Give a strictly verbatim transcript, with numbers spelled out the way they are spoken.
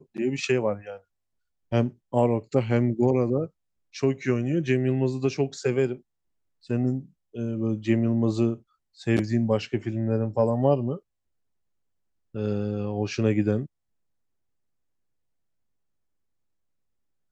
diye bir şey var yani. Hem Arok'ta hem Gora'da çok iyi oynuyor. Cem Yılmaz'ı da çok severim. Senin e, böyle Cem Yılmaz'ı sevdiğin başka filmlerin falan var mı? E, hoşuna giden.